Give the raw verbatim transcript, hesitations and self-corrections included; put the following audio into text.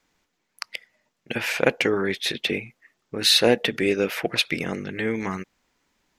Nefertiti was said to be the force beyond the new month.